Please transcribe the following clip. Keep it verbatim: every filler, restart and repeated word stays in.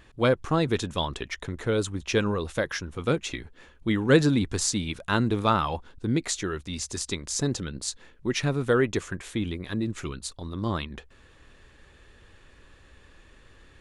Where private advantage concurs with general affection for virtue, we readily perceive and avow the mixture of these distinct sentiments, which have a very different feeling and influence on the mind.